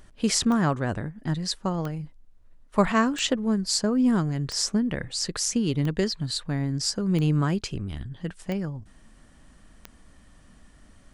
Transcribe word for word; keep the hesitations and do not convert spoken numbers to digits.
He smiled, rather, at his folly. For how should one so young and slender succeed in a business wherein so many mighty men had failed?